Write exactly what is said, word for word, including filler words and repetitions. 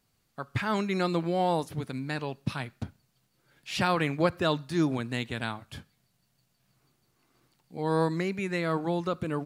are pounding on the walls with a metal pipe, shouting what they'll do when they get out. Or maybe they are rolled up in a